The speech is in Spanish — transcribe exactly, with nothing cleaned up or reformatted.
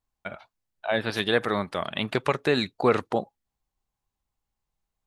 A ver, socio, yo le pregunto, ¿en qué parte del cuerpo